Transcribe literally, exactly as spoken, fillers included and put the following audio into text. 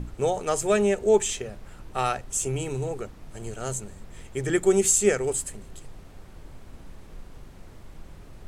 Но название общее, а семей много, они разные, и далеко не все родственники.